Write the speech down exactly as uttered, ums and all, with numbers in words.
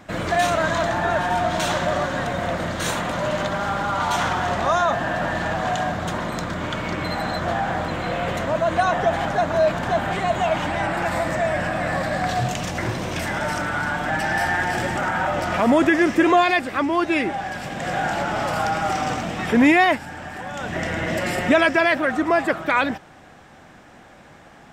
حمودي جبت المالج حمودي شنو هي؟ يلا دريت وعجب مالجك وتعال